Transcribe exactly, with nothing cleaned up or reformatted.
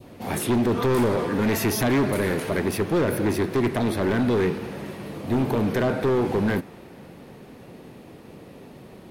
haciendo todo lo, lo necesario para, para que se pueda. Fíjese usted que estamos hablando de, de un contrato con una